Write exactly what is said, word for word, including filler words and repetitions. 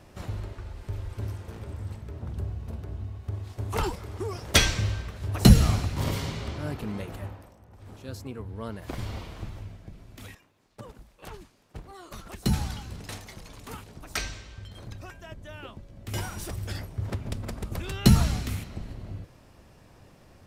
I can make it. Just need to run it. Put that down.